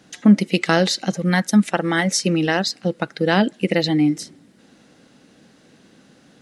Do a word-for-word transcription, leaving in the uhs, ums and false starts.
Dos pontificals adornats amb fermalls similars al pectoral i tres anells.